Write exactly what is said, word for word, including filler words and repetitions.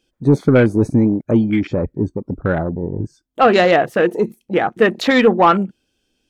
Just for those listening, a U shape is what the parable is. Oh yeah, yeah. So it's, it's yeah, the two to one